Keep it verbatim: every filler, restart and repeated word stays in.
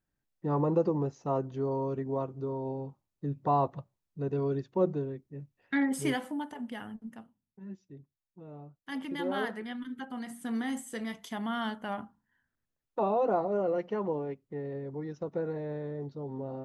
Mi ha mandato un messaggio riguardo il Papa. Le devo rispondere perché... Eh sì, la fumata bianca. Eh sì, ah, Anche mia madre sicuramente. mi ha mandato un S M S, mi ha chiamata. No, ora, ora la chiamo perché voglio sapere, insomma,